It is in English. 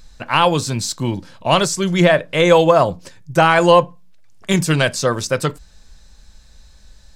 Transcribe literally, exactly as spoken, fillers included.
I was in school. Honestly, we had A O L, dial-up internet service that took